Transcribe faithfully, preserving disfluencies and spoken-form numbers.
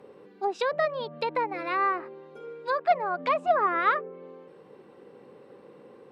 お外に行ってたなら僕のお菓子は？